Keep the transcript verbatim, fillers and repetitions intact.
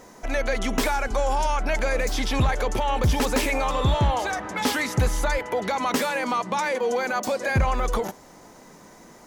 Nigga, you gotta go hard, nigga. They treat you like a pawn, but you was a king all along. Streets disciple, got my gun and my Bible, and I put that on a career.